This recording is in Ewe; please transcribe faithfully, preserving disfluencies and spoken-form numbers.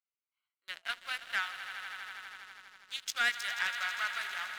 Le eƒe ta, ŋutsua dze agbagba be yeaƒo